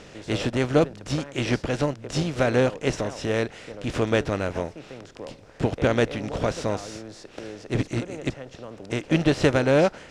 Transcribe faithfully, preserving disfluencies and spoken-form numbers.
Et je développe dix et je présente dix valeurs essentielles qu'il faut mettre en avant pour permettre une croissance. Et, et, et, et une de ces valeurs,